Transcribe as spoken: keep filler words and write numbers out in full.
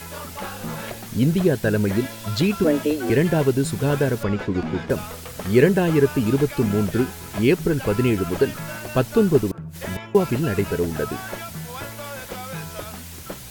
India தலைமையில் G twenty இரண்டாவது சுகாதார பணிக்குழு கூட்டம் இரண்டாயிரத்து இருபத்து மூன்று ஏப்ரல் பதினேழு முதல் பத்தொன்பது கோவாவில் நடைபெற உள்ளது.